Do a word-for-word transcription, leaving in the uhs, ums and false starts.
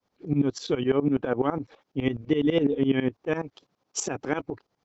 notre soya, notre avoine, il y a un délai, il y a un temps que ça prend pour